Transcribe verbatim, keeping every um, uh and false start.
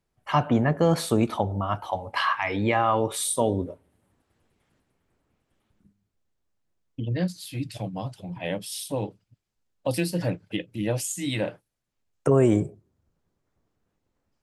它比那个水桶马桶还要瘦的。比那水桶马桶还要瘦，哦，就是很比比较细的。对，